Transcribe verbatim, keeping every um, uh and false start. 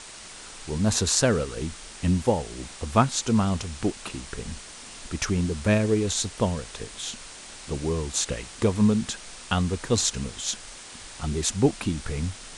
will necessarily involve a vast amount of bookkeeping between the various authorities, the World State Government and the customers, and this bookkeeping